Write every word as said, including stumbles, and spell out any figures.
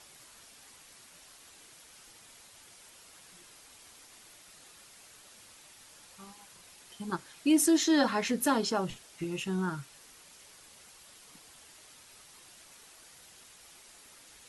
天呐，意思是还是在校学生啊？